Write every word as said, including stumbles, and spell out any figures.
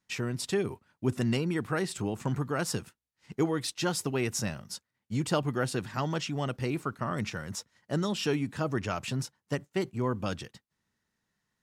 insurance too, with the Name Your Price tool from Progressive. It works just the way it sounds. You tell Progressive how much you want to pay for car insurance, and they'll show you coverage options that fit your budget.